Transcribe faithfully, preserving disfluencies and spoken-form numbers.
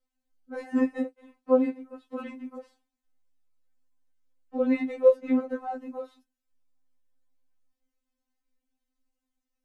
políticos, políticos, políticos y matemáticos.